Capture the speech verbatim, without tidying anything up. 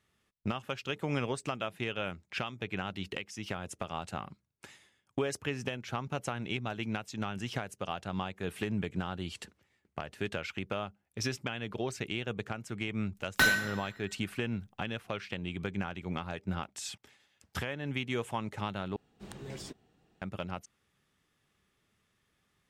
Nach Verstrickungen Russland-Affäre, Trump begnadigt Ex-Sicherheitsberater. U S-Präsident Trump hat seinen ehemaligen nationalen Sicherheitsberater Michael Flynn begnadigt. Bei Twitter schrieb er: Es ist mir eine große Ehre, bekannt zu geben, dass General Michael T. Flynn eine vollständige Begnadigung erhalten hat. Tränenvideo von Kader Lo. Temperin hat